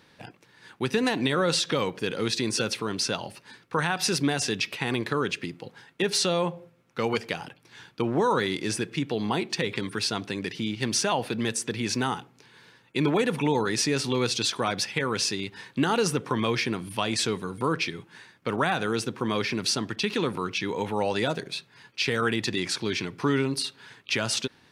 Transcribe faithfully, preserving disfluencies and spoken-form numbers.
Within that narrow scope that Osteen sets for himself, perhaps his message can encourage people. If so, go with God. The worry is that people might take him for something that he himself admits that he's not. In The Weight of Glory, C S Lewis describes heresy not as the promotion of vice over virtue, but rather as the promotion of some particular virtue over all the others. Charity to the exclusion of prudence, justice